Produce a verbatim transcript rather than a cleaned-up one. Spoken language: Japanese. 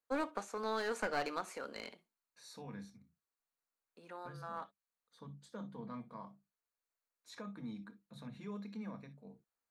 ヨーロッパその良さがありますよね。そうですね。いろあれですか、んな、そっちだとなんか、近くに行く、その費用的には結構